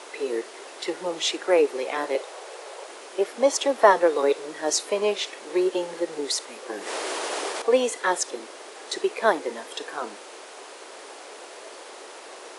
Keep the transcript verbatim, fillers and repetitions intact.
appeared, to whom she gravely added, "If Mister van der Luyden has finished reading the newspaper, please ask him to be kind enough to come."